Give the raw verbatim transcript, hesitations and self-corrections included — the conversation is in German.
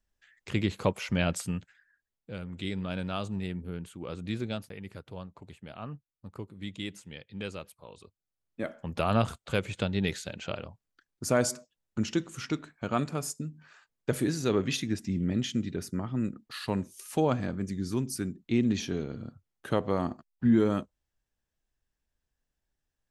kriege ich Kopfschmerzen, ähm, gehen meine Nasennebenhöhlen zu. Also diese ganzen Indikatoren gucke ich mir an und gucke, wie geht es mir in der Satzpause. Ja. Und danach treffe ich dann die nächste Entscheidung. Das heißt, ein Stück für Stück herantasten. Dafür ist es aber wichtig, dass die Menschen, die das machen, schon vorher, wenn sie gesund sind, ähnliche Körperspür